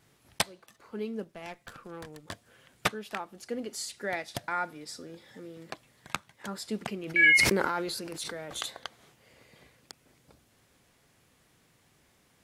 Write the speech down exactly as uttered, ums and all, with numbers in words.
like, putting the back chrome. First off, it's gonna get scratched, obviously. I mean, how stupid can you be? It's gonna obviously get scratched.